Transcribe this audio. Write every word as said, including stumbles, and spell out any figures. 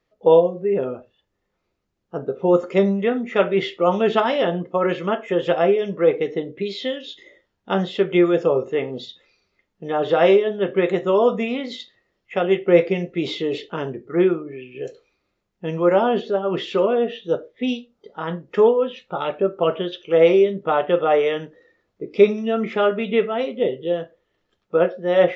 all the earth. And the fourth kingdom shall be strong as iron, forasmuch as iron breaketh in pieces, and subdueth all things. And as iron that breaketh all these, shall it break in pieces and bruise. And whereas thou sawest the feet and toes, part of potter's clay and part of iron, the kingdom shall be divided, but there